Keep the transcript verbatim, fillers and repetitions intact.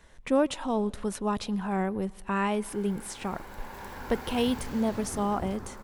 George Holt was watching her with eyes lynx-sharp, but Kate never saw it.